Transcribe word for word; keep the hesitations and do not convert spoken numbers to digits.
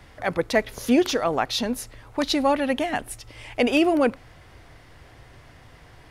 and protect future elections, which he voted against. And even when